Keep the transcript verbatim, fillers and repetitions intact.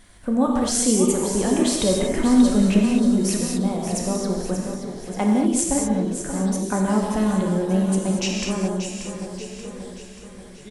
From what proceeds, it will be understood that combs were generally used with men as well as with women, and many specimens of combs are now found in the remains of ancient dwellings.